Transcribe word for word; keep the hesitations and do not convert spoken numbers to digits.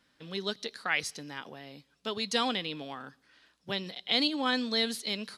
And we looked at Christ in that way, but we don't anymore. When anyone lives in